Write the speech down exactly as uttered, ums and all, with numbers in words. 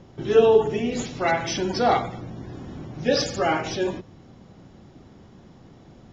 build these fractions up. This fraction